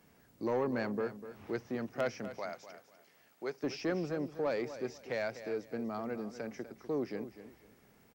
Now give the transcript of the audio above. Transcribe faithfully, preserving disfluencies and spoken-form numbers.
lower member with the impression plaster. With the shims in place, this cast has been mounted in centric occlusion